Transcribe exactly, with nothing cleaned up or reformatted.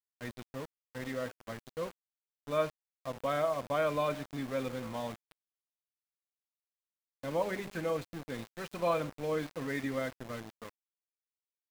isotope, radioactive isotope, plus a, bio, a biologically relevant molecule. And what we need to know is two things. First of all, it employs a radioactive isotope.